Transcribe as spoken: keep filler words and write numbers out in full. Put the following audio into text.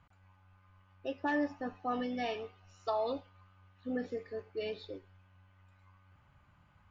He acquired his performing name, Soul, from musical creation.